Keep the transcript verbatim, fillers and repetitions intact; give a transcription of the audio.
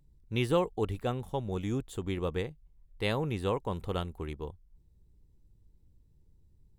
নিজৰ অধিকাংশ মলিউড ছবিৰ বাবে তেওঁ নিজৰ কণ্ঠদান কৰিব।